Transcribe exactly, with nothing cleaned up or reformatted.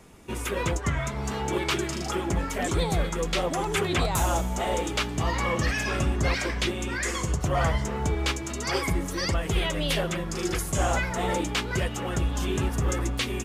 What do you do when Cabby turn your lover to my op? Ayy, I'm rolling clean up a bean in the drop. Voices in my head telling me to stop. Ayy, got twenty G's for the key.